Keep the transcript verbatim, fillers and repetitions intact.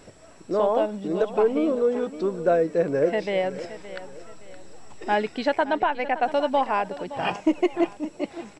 Não, ainda põe no, no YouTube da internet. Revedo. Ali que já tá dando pra ver que ela tá toda borrada, coitada.